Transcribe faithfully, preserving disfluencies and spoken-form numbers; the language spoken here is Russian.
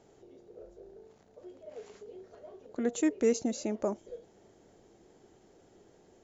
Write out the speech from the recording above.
включи песню симпл